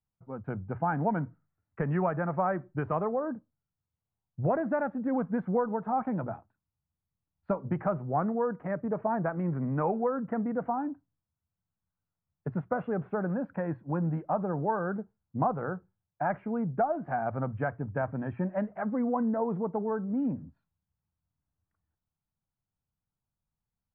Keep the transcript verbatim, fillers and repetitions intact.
to define woman, can you identify this other word? What does that have to do with this word we're talking about? So because one word can't be defined, that means no word can be defined? It's especially absurd in this case when the other word, mother, actually does have an objective definition and everyone knows what the word means.